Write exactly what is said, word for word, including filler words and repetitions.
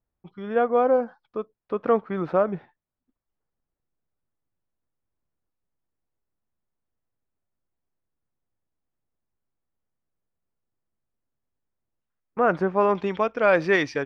Tranquilo, e agora tô, tô tranquilo, sabe? Mano, você falou um tempo atrás, e aí, você